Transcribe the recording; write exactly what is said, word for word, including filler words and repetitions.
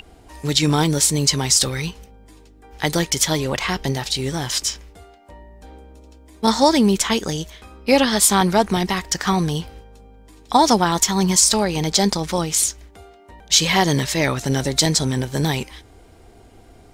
Would you mind listening to my story? I'd like to tell you what happened after you left. While holding me tightly, Iroha-san rubbed my back to calm me, all the while telling his story in a gentle voice. She had an affair with another gentleman of the night,